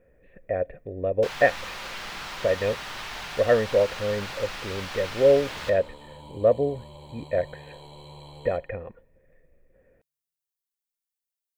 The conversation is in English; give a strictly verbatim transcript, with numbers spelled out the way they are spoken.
at level X. Side note, we're hiring for all kinds of game dev roles at level E X dot com.